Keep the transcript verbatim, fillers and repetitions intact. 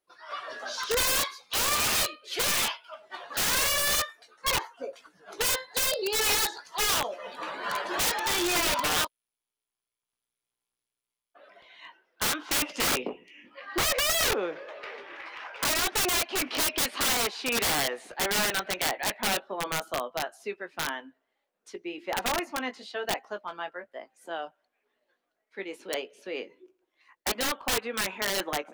Stretch and check. I'm fifty. fifty years old. fifty years old. I'm fifty. Woohoo! I don't think I can kick as high as she does. I really don't think I'd, I'd probably pull a muscle, but super fun to be fit. I've always wanted to show that clip on my birthday, so pretty sweet, sweet. I don't quite do my hair like